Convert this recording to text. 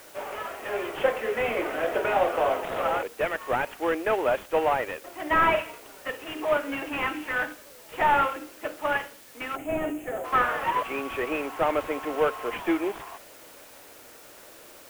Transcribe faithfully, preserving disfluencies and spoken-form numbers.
You know, you check your name at the ballot box. Uh, the Democrats were no less delighted. Tonight, the people of New Hampshire chose to put New Hampshire first. Jeanne Shaheen promising to work for students